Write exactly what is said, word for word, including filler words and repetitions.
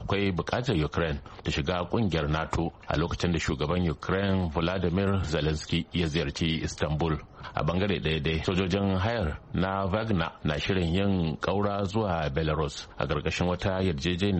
akwai bukatar Ukraine ta shiga kungiyar NATO a lokacin da shugaban Ukraine Volodymyr Zelensky ya ziyarci Istanbul. A bangare ɗaya dai sojojin hayar na Wagner na shirin yin ƙaura zuwa Belarus a ƙarƙashin wata yarjejeniyar